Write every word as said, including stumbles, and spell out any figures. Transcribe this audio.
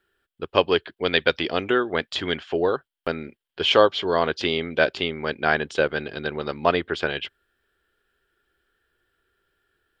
The public, when they bet the under, went two and four. When the sharps were on a team, that team went nine and seven, and then when the money percentage